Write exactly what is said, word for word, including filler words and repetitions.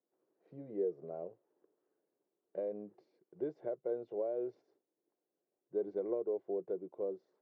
few years now. And this happens whilst there is a lot of water, because